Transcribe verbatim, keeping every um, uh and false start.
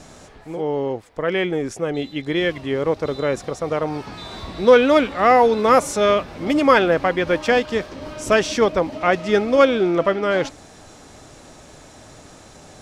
Ну, в параллельной с нами игре, где Ротор играет с Краснодаром ноль ноль, а у нас э, минимальная победа «Чайки» со счетом один ноль. Напоминаю, что